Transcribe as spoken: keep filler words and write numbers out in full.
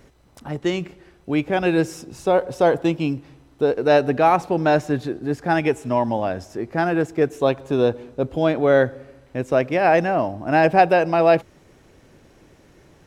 I think we kind of just start, start thinking the, that the gospel message just kind of gets normalized. It kind of just gets like to the, the point where it's like, yeah, I know. And I've had that in my life.